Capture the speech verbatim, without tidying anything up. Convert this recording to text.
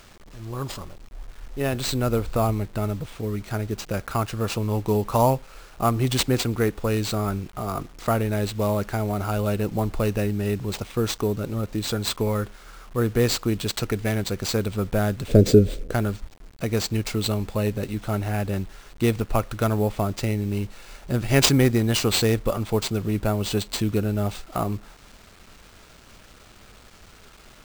and learn from it. Yeah, just another thought on McDonough before we kind of get to that controversial no-goal call. Um, he just made some great plays on um, Friday night as well. I kind of want to highlight it. One play that he made was the first goal that Northeastern scored, where he basically just took advantage, like I said, of a bad defensive kind of, I guess, neutral zone play that UConn had and gave the puck to Gunnar Wolfontein. And he, and Hansen made the initial save, but unfortunately the rebound was just too good enough. Um,